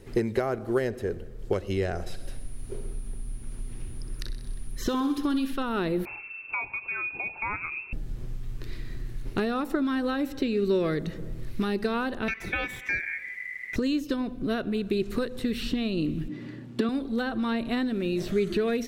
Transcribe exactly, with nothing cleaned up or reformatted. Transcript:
and God granted what he asked. Psalm twenty-five. I offer my life to you, Lord. My God, I trust you. Please don't let me be put to shame. Don't let my enemies rejoice